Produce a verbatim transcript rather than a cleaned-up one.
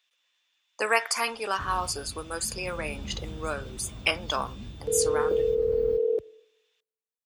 The rectangular houses were mostly arranged in rows, end-on, and surrounded.